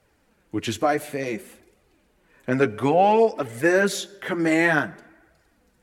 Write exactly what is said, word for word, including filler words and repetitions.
which is by faith. And the goal of this command